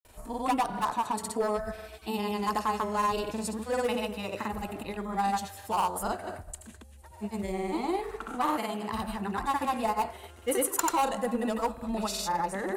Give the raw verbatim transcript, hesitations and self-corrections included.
blend out that contour and the highlight, just really make it kind of like an airbrush flawless look. And then, one thing I have not tried yet, this is called the Miracle Moisturizer.